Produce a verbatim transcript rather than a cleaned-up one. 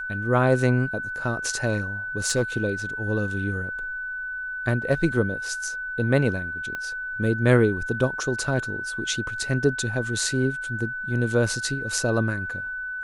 and writhing at the cart's tail were circulated all over Europe. And epigrammatists, in many languages, made merry with the doctoral titles which he pretended to have received from the University of Salamanca.